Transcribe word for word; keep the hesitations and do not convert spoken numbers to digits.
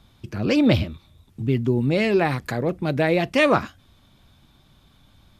מתעלם מהם, בדומה להכרות מדעי הטבע.